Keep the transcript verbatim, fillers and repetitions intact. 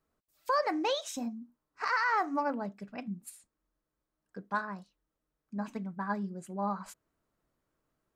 Funimation? Ha! More like good riddance. Goodbye. Nothing of value is lost.